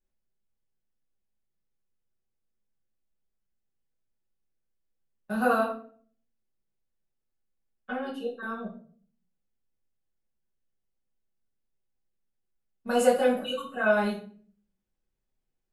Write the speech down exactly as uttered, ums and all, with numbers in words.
Aham. Ah, que legal. Mas é tranquilo pra ir